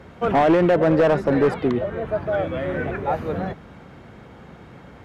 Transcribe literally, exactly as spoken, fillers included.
All India Banjara संदेश TV.